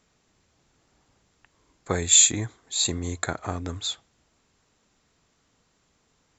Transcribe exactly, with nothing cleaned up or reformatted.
поищи семейка адамс